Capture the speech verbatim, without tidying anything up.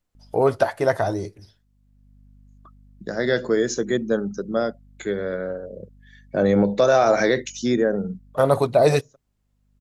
وقلت احكي لك عليه. دي حاجة كويسة جدا. انت دماغك آه، يعني مطلع على حاجات كتير يعني. انا كنت عايز